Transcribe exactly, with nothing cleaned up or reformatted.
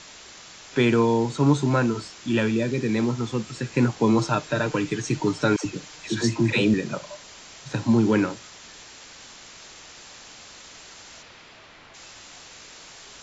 pero somos humanos y la habilidad que tenemos nosotros es que nos podemos adaptar a cualquier circunstancia. Eso es increíble, ¿no? Eso es muy bueno.